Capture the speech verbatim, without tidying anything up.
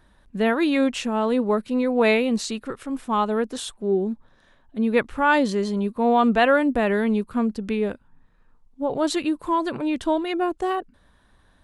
There are you, Charlie, working your way in secret from Father at the school, and you get prizes, and you go on better and better, and you come to be a... What was it you called it when you told me about that?